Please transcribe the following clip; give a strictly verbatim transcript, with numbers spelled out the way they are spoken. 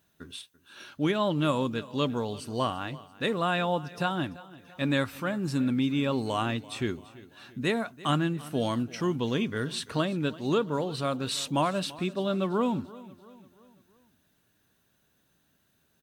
We all know that liberals lie. They lie all the time. And their friends in the media lie too. Their uninformed true believers claim that liberals are the smartest people in the room.